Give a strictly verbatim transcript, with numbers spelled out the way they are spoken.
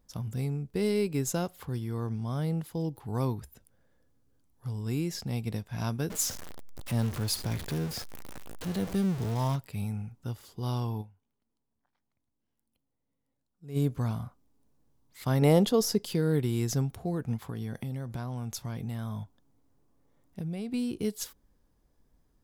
Something big is up for your mindful growth. Release negative habits and perspectives that have been blocking the flow. Libra, financial security is important for your inner balance right now. And maybe it's